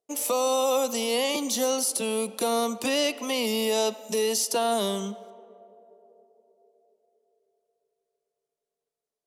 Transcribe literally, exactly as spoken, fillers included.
For the angels to come pick me up this time.